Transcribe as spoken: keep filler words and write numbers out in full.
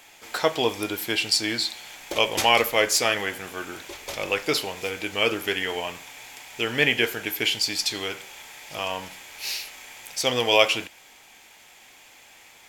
a couple of the deficiencies of a modified sine wave inverter, uh, like this one that I did my other video on. There are many different deficiencies to it. Um, some of them will actually